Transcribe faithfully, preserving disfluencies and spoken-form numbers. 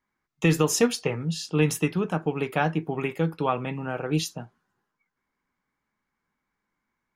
Des dels seus temps, l'Institut ha publicat i publica actualment una revista.